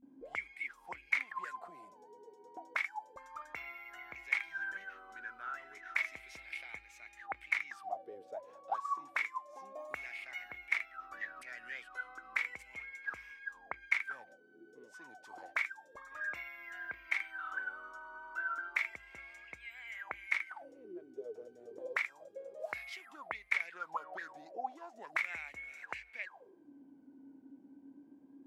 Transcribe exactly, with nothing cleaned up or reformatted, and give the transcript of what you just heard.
Beautiful Nubian queen. Iza kimi, mina nawe, sife silahlane sakhe. Please my babe, say, asife silahlane baby. Yancanyezwa. Vele, sing it to her. She will be tired of my baby. Oh yes, yeah, yeah.